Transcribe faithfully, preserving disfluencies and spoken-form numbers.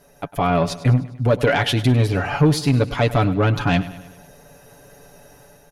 files. And what they're actually doing is they're hosting the Python runtime